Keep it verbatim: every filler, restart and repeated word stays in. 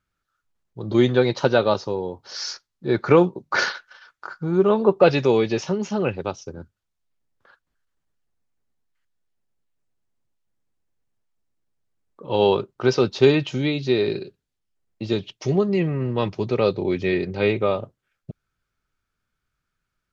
뭐 노인정에 찾아가서 예, 그런 그런 것까지도 이제 상상을 해봤어요. 어 그래서 제 주위에 이제 이제 부모님만 보더라도 이제 나이가